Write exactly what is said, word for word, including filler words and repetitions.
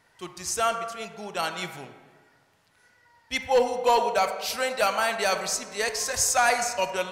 to discern between good and evil. People who God would have trained their mind, they have received the exercise of the